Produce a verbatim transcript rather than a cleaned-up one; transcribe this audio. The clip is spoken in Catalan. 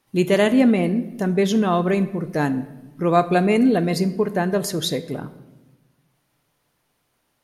Literàriament també és una obra important, probablement la més important del seu segle.